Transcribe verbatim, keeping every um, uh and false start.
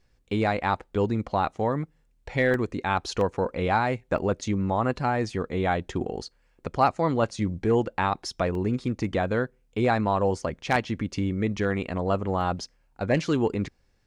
A I app building platform paired with the App Store for A I that lets you monetize your A I tools. The platform lets you build apps by linking together A I models like ChatGPT, Midjourney, and eleven labs. Eventually will integrate